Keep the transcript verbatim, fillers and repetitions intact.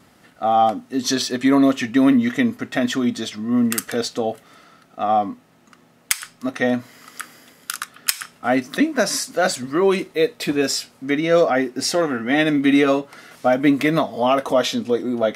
Uh, it's just, if you don't know what you're doing, you can potentially just ruin your pistol. Um, okay. I think that's that's really it to this video. I it's sort of a random video, but I've been getting a lot of questions lately, like